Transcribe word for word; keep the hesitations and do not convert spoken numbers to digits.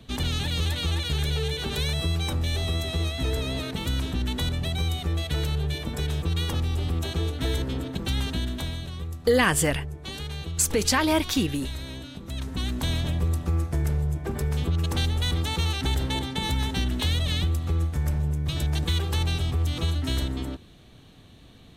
Laser. Speciale archivi.